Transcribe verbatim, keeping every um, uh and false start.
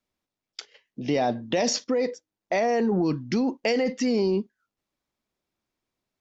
They are desperate and will do anything